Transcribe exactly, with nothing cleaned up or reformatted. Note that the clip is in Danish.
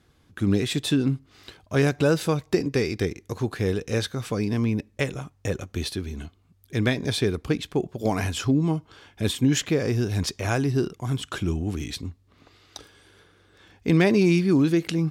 gymnasietiden, og jeg er glad for den dag i dag at kunne kalde Asger for en af mine aller, allerbedste venner. En mand, jeg sætter pris på på grund af hans humor, hans nysgerrighed, hans ærlighed og hans kloge væsen. En mand i evig udvikling,